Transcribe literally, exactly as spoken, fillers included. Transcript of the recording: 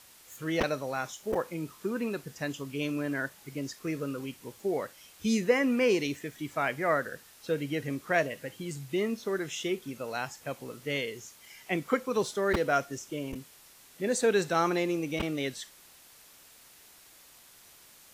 three out of the last four, including the potential game winner against Cleveland the week before. He then made a fifty-five yarder, so to give him credit, but he's been sort of shaky the last couple of days. And quick little story about this game. Minnesota's dominating the game. They had